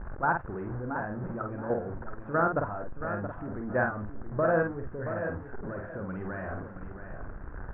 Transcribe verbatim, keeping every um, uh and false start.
Lastly, the men, young and old, surround the hut and, swooping down, butt in with their heads like so many rams.